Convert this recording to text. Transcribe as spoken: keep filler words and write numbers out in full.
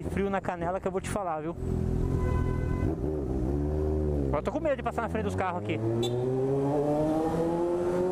Frio na canela que eu vou te falar, viu? Eu tô com medo de passar na frente dos carros aqui.